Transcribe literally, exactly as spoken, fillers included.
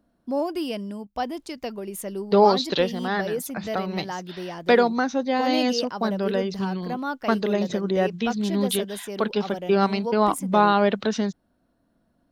ಮೋದಿಯನ್ನು ಪದಚ್ಯುತಗೊಳಿಸಲು ವಾಜಪೇಯಿ ಬಯಸಿದ್ದರೆನ್ನಲಾಗಿದೆಯಾದರೂ ಕೊನೆಗೆ ಅವರ ವಿರುದ್ಧ ಕ್ರಮ ಕೈಗೊಳ್ಳದಂತೆ ಪಕ್ಷದ ಸದಸ್ಯರು ಅವರನ್ನು ಒಪ್ಪಿಸಿದರು.